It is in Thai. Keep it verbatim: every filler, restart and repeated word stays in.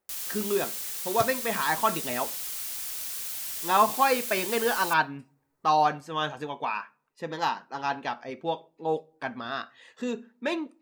คือเรื่องเพราะว่าแม่งไปหาไอคอนอีกแล้วแล้วค่อยไปเล่นเนื้ออารันตอนประมาณสามสิบกว่าใช่ไหมล่ะอารันกับไอพวกโลกกันมาคือแม่ง